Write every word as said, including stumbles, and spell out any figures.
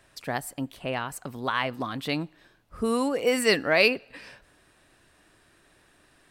stress and chaos of live launching. Who isn't, right?